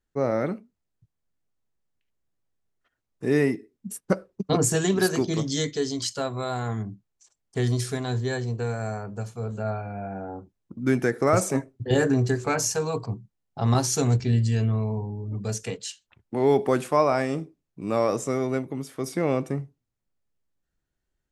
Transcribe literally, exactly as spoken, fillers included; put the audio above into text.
Claro. Ei, Não, você lembra daquele desculpa. dia que a gente tava, que a gente foi na viagem da, da, fa- da, Do Interclasse? é, do Interclasse, você é louco? Amassamos aquele dia no, no basquete. Ô, pode falar, hein? Nossa, eu lembro como se fosse ontem.